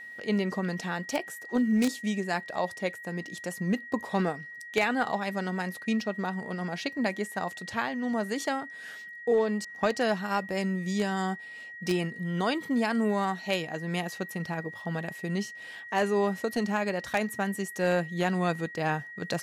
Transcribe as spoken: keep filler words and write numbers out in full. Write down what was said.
in den Kommentaren Text und mich, wie gesagt, auch Text, damit ich das mitbekomme. Gerne auch einfach nochmal einen Screenshot machen und nochmal schicken. Da gehst du auf total Nummer sicher. Und heute haben wir den neunten Januar. Hey, also mehr als vierzehn Tage brauchen wir dafür nicht. Also vierzehn Tage, der dreiundzwanzigsten Januar wird der wird das